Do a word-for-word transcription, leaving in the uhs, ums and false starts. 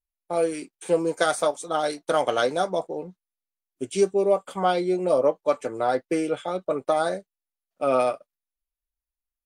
ហើយខ្ញុំមានការសោកស្ដាយត្រង់កន្លែងណាបងប្អូនប្រជាពលរដ្ឋខ្មែរយើងនៅអឺរ៉ុបគាត់ចំណាយពេលហើយប៉ុន្តែអឺ